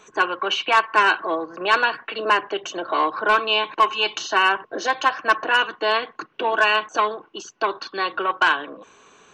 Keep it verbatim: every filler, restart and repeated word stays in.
z całego świata, o zmianach klimatycznych, o ochronie powietrza, rzeczach naprawdę, które są istotne globalnie.